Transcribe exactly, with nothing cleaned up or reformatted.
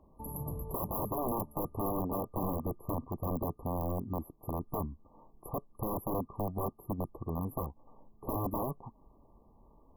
더 트럼프 장박하의 이십칠일 밤 첫 대선 후보 티비토론에서 경제와